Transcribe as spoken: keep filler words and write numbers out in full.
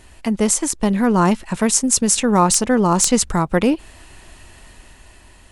And this has been her life ever since Mister Rossiter lost his property?